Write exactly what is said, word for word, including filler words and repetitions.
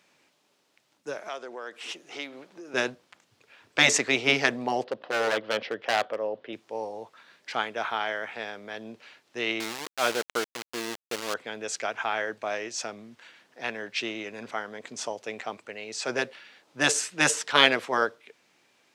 the other work, he that basically he had multiple like venture capital people trying to hire him, and the other person who's been working on this got hired by some energy and environment consulting company. So that this this kind of work